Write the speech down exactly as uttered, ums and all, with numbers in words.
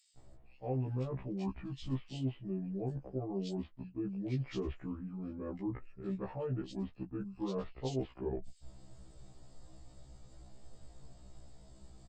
On the mantel were two pistols, and in one corner was the big Winchester he remembered, and behind it was the big brass telescope.